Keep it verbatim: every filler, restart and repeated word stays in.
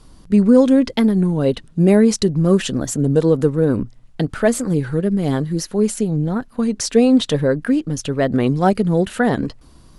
Bewildered and annoyed, Mary stood motionless in the middle of the room, and presently heard a man whose voice seemed not quite strange to her greet Mister Redmain like an old friend.